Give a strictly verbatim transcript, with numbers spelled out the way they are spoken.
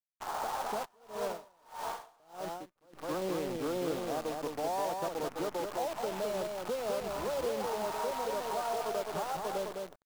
Green, Green handles the ball, a couple of dribbles, open man spins, waiting for Finley to fly over the top of it.